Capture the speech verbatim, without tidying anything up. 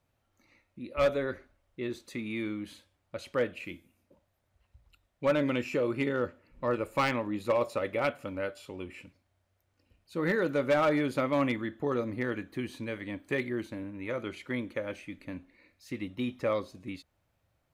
The other is to use a spreadsheet. What I'm going to show here are the final results I got from that solution. So here are the values. I've only reported them here to two significant figures, and in the other screencast you can see the details of these.